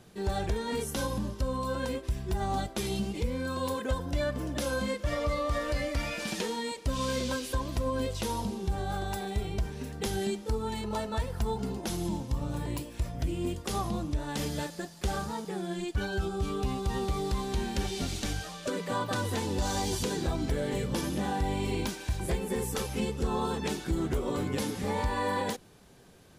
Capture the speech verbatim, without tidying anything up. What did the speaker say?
là đời sống tôi, là tình yêu độc nhất đời tôi. Đời tôi luôn sống vui trong Ngài, đời tôi mãi mãi không u hoài, vì có Ngài là tất cả đời tôi. Tôi ca vang danh Ngài giữa lòng đời hôm nay, danh Giêsu Kitô đấng cứu độ nhân thế.